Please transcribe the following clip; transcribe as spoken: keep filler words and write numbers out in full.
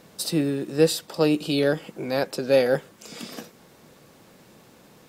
to this plate here and that to there.